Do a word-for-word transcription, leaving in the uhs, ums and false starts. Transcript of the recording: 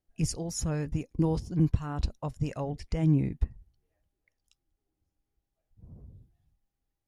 is also the northern part of the Old Danube.